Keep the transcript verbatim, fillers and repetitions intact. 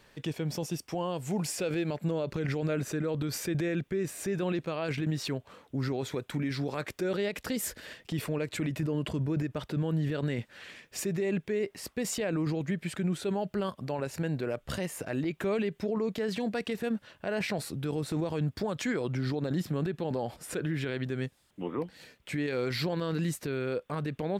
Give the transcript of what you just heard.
F M cent six point un, vous le savez maintenant, après le journal, c'est l'heure de C D L P, c'est dans les parages, l'émission où je reçois tous les jours acteurs et actrices qui font l'actualité dans notre beau département nivernais. C D L P spécial aujourd'hui puisque nous sommes en plein dans la semaine de la presse à l'école et pour l'occasion, P A C F M a la chance de recevoir une pointure du journalisme indépendant. Salut Jérémy Damé. Bonjour. Tu es euh, journaliste euh, indépendant,